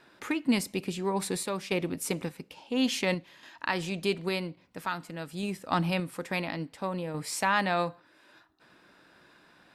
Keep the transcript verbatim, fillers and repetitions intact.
Preakness, because you were also associated with simplification, as you did win the Fountain of Youth on him for trainer Antonio Sano.